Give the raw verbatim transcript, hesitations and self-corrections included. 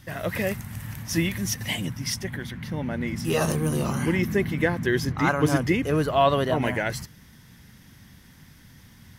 Yeah, okay. So you can see, dang it, these stickers are killing my knees. Yeah, they really are. What do you think you got there? Is it deep? I don't was know. it deep? It was all the way down. Oh my there. gosh.